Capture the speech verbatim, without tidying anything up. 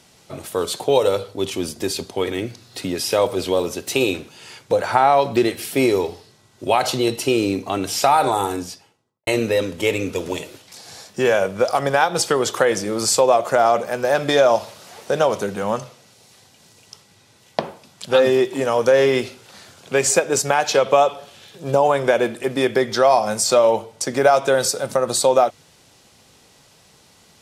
in the first quarter, which was disappointing to yourself as well as the team. But how did it feel watching your team on the sidelines and them getting the win? Yeah, the, I mean, the atmosphere was crazy. It was a sold-out crowd, and the N B L, they know what they're doing. They, you know, they they set this matchup up knowing that it, it'd be a big draw, and so to get out there in, in front of a sold-out